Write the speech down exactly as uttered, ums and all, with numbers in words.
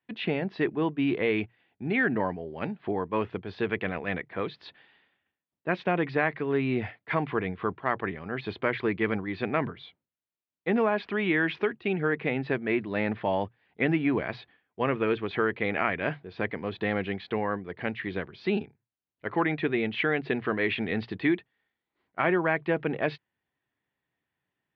good chance it will be a near-normal one for both the Pacific and Atlantic coasts. That's not exactly comforting for property owners, especially given recent numbers. In the last three years, thirteen hurricanes have made landfall in the U S One of those was Hurricane Ida, the second most damaging storm the country's ever seen. According to the Insurance Information Institute, Ida racked up an estimated